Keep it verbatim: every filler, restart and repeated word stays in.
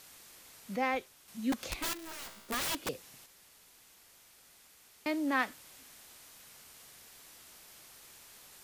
that you cannot break it. Cannot